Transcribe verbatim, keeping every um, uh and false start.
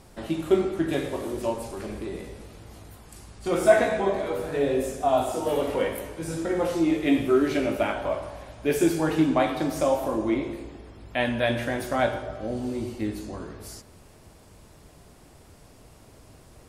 He couldn't predict what the results were going to be. So a second book of his, uh, Soliloquy. This is pretty much the inversion of that book. This is where he mic'd himself for a week and then transcribed only his words.